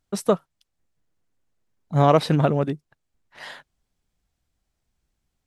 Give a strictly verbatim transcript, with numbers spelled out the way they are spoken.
اسطى، انا ما اعرفش المعلومه دي.